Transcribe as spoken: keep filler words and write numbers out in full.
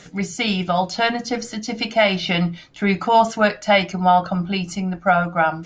receive alternative certification through coursework taken while completing the program.